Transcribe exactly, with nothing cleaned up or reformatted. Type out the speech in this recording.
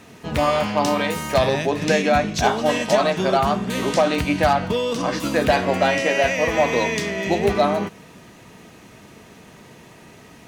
ভাঙা শহরে চলো বদলে যাই, এখন অনেক রাত, রূপালী গিটার, হাসতে দেখো গাইতে দেখোর মতো বহু গান।